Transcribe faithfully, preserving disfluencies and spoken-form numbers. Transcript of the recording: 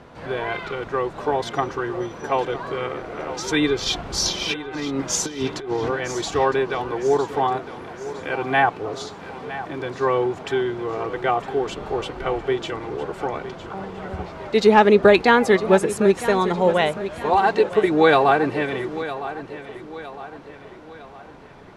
that uh, drove cross-country. We called it the uh, Sea to Shining Sea Tour, and we started on the waterfront at Annapolis and then drove to uh, the golf course, of course, at Pebble Beach on the waterfront. Did you have any breakdowns, or was it smooth sailing the whole way? Well, I did pretty well. I didn't have any well. I didn't have any well. I didn't have any